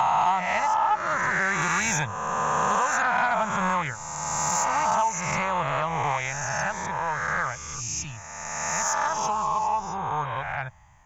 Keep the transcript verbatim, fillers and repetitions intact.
Um, and it's for good reason. For those that are kind of unfamiliar, the story tells the tale of a young boy and his attempts to inherit the seed. It's sort of